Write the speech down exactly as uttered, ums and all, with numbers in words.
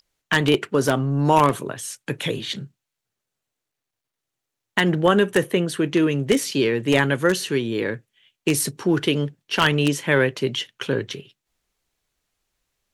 and it was a marvelous occasion. And one of the things we're doing this year, the anniversary year, is supporting Chinese heritage clergy.